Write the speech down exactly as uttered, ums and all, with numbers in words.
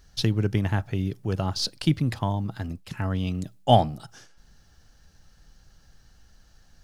So he would have been happy with us keeping calm and carrying on.